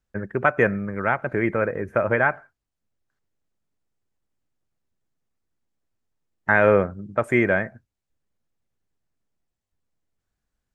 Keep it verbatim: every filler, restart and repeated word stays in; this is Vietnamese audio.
cứ bắt tiền Grab các thứ thì tôi lại sợ hơi đắt. À, ừ, taxi đấy.